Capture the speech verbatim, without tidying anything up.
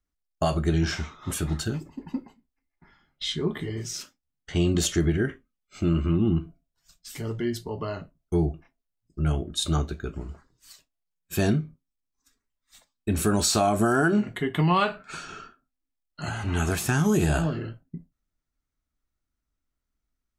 Baba Ganoush and Fibbleton. Showcase. Pain Distributor. Mm-hmm. Got a baseball bat. Oh, no, it's not the good one. Finn. Infernal Sovereign. Okay, come on. Another Thalia. Thalia.